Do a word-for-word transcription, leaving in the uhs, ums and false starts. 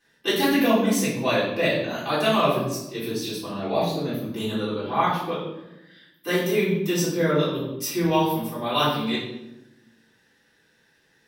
They tend to go missing quite a bit. I don't know if it's if it's just when I watch them, if I'm being a little bit harsh, but they do disappear a little bit too often for my liking. It,